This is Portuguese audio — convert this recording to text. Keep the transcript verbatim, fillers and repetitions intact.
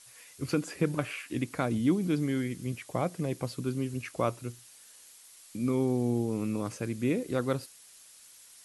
O Santos rebaixou, ele caiu em dois mil e vinte e quatro, né? E passou dois mil e vinte e quatro no, numa Série B. E agora